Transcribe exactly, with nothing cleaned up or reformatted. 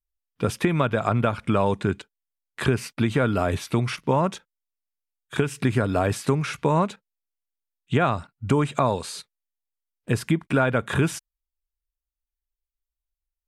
Das Thema der Andacht lautet Christlicher Leistungssport? Christlicher Leistungssport? Ja, durchaus. Es gibt leider Christen,